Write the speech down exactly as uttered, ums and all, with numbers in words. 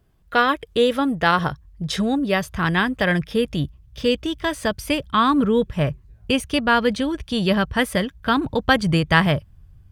काट एवं दाह, झूम या स्थानांतरण खेती, खेती का सबसे आम रूप है, इसके बावजूद कि यह फसल कम उपज देता है।